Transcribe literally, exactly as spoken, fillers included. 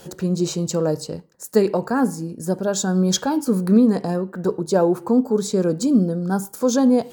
pięćdziesięciolecie. Z tej okazji zapraszam mieszkańców gminy Ełk do udziału w konkursie rodzinnym na stworzenie